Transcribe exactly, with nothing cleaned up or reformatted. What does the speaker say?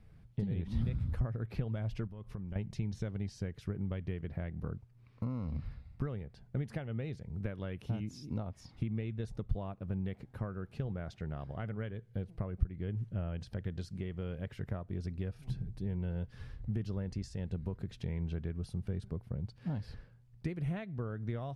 in a Nick Carter Killmaster book from nineteen seventy-six, written by David Hagberg. Mm. Brilliant. I mean, it's kind of amazing that like he That's nuts. he made this the plot of a Nick Carter Killmaster novel. I haven't read it. It's probably pretty good. Uh, in fact, I just gave an extra copy as a gift in a Vigilante Santa book exchange I did with some Facebook friends. Nice. David Hagberg, the author